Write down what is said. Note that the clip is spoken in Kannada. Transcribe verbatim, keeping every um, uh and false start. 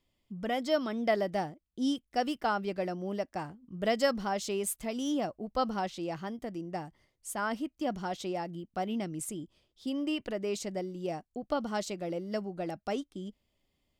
ಬ್ರಜಮಂಡಲದ ಈ ಕವಿಕಾವ್ಯಗಳ ಮೂಲಕ ಬ್ರಜಭಾಷೆ ಸ್ಥಳೀಯ ಉಪಭಾಷೆಯ ಹಂತದಿಂದ ಸಾಹಿತ್ಯಭಾಷೆಯಾಗಿ ಪರಿಣಮಿಸಿ ಹಿಂದೀ ಪ್ರದೇಶದಲ್ಲಿಯ ಉಪಭಾಷೆಗಳೆಲ್ಲವುಗಳ ಪೈಕಿ